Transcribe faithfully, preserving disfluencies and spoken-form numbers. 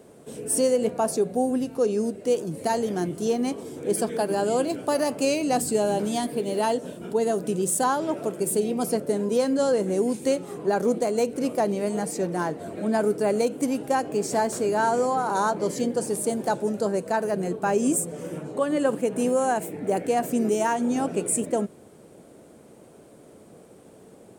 cede el espacio público y U T E instala y mantiene esos cargadores para que la ciudadanía en general pueda utilizarlos, porque seguimos extendiendo desde U T E la ruta eléctrica a nivel nacional. Una ruta eléctrica que ya ha llegado a doscientos sesenta puntos de carga en el país, con el objetivo de aquí a fin de año que exista un